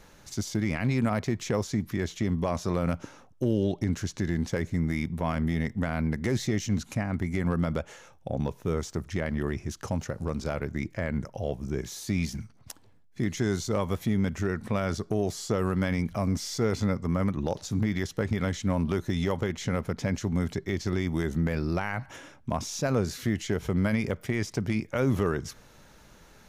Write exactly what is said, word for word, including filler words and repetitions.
Manchester City and United, Chelsea, P S G and Barcelona all interested in taking the Bayern Munich man. Negotiations can begin, remember, on the first of January. His contract runs out at the end of this season. Futures of a few Madrid players also remaining uncertain at the moment. Lots of media speculation on Luka Jovic and a potential move to Italy with Milan. Marcelo's future for many appears to be over. It's